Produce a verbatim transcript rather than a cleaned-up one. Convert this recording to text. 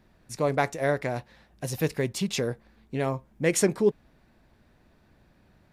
is going back to Erica as a fifth grade teacher, you know, make some cool